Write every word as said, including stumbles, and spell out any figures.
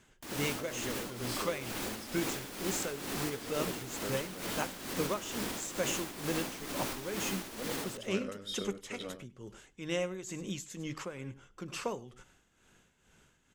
The aggression of Ukraine, Putin also reaffirmed his claim that the Russian special military operation was aimed to protect people in areas in eastern Ukraine controlled